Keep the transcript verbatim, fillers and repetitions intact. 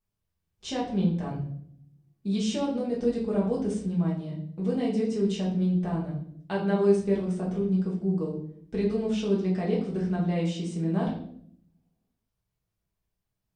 Чатминьтан. Еще одну методику работы с вниманием вы найдете у Чат Миньтана, одного из первых сотрудников Google, придумавшего для коллег вдохновляющий семинар